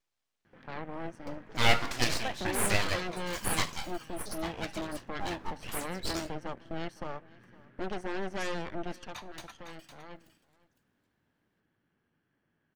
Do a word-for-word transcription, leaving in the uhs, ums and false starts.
Yeah, but she said that U T C is more important up here than it is up here, so I think as long as I, I'm just checking my picture forward.